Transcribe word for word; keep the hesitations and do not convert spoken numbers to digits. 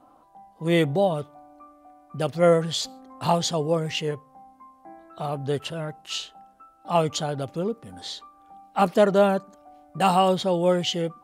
we bought the first house of worship of the church outside the Philippines. After that, the house of worship